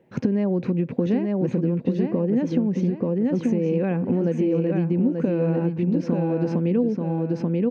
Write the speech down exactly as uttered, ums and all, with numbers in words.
partenaires autour du projet, bah, ça demande plus de coordination aussi. De coordination. Donc c'est, voilà, on a des, on a des, des MOOC à plus de deux cent mille euros.